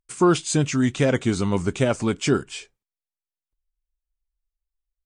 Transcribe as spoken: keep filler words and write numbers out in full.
First Century Catechism of the Catholic Church.